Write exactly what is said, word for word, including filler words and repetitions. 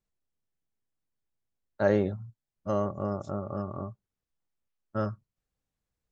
ايوه. اه اه اه اه اه اه